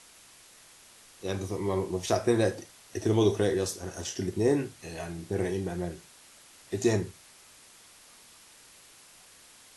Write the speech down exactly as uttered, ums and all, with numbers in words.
يعني انت ما ما فيش على التاني، لا التاني برضه رايق يا اسطى، انا شفت الاثنين يعني الاثنين رايقين بامانه. ايه تاني؟